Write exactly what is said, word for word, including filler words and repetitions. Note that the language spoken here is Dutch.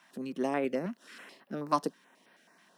niet leiden. Wat ik